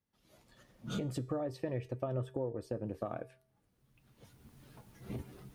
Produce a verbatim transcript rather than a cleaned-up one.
In surprise finish, the final score was seven to five.